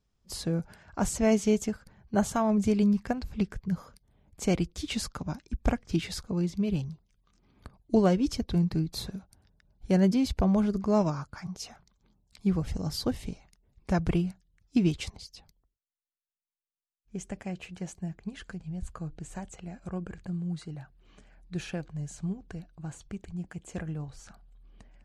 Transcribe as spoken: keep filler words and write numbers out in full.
о связи этих на самом деле не конфликтных, теоретического и практического измерений. Уловить эту интуицию, я надеюсь, поможет глава о Канте, его философии, добре и вечности. Есть такая чудесная книжка немецкого писателя Роберта Музеля «Душевные смуты воспитанника Терлёса».